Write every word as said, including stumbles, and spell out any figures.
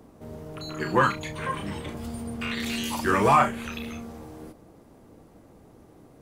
It worked. You're alive.